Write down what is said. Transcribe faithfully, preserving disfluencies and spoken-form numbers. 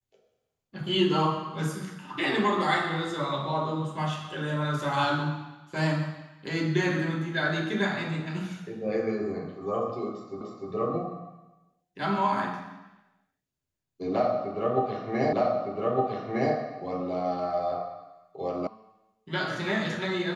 اكيد اه، بس في يعني برضه عادي بنزل على بعض، هو ما بيسمعش الكلام انا ازعق له، فاهم؟ إيه الداري ده مديلي عليه كده عادي يعني. ايه ده ايه ده ايه ده انتوا ضربتوا انتوا انتوا تضربوا؟ يا عم هو عادي. لا تضربوا كخناق، لا تضربوا كخناق ولا ولا لا خناقي خناقي.